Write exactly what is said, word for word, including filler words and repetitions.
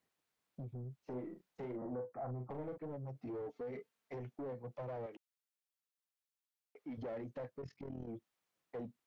Ujú. Sí, sí, lo- a mí como lo que me motivó fue el juego para ver y ya ahorita pues que el, el